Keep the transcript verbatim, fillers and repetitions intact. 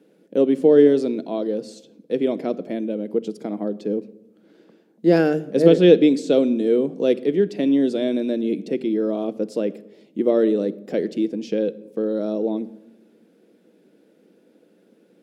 It'll be four years in August, if you don't count the pandemic, which is kind of hard to. Yeah. Especially it, it being so new. Like, if you're ten years in and then you take a year off, that's like, you've already, like, cut your teeth and shit for a long